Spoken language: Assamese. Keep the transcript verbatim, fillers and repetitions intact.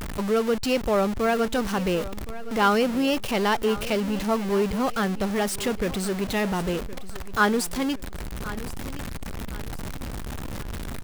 অগ্ৰগতিয়ে পৰম্পৰাগতভাৱে গাঁৱে ভূঞে খেলা এই খেলবিধক বৈধ আন্তঃৰাষ্ট্ৰীয় প্ৰতিযোগিতাৰ বাবে আনুষ্ঠানিক